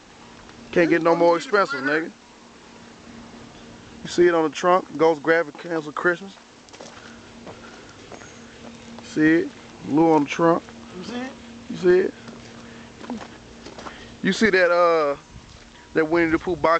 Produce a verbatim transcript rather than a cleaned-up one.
Can't get no more expensive, nigga. You see it on the trunk. Ghost Graphic Cancel Christmas. See it? Blue on the trunk. You see it? You see it? You see that uh that Winnie the Pooh box